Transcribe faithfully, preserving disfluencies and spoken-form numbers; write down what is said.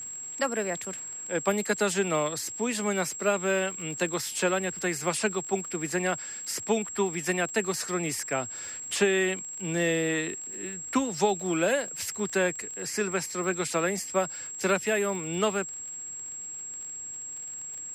Dobry wieczór. Pani Katarzyno, spójrzmy na sprawę tego strzelania tutaj z waszego punktu widzenia, z punktu widzenia tego schroniska. Czy y, tu w ogóle wskutek sylwestrowego szaleństwa trafiają nowe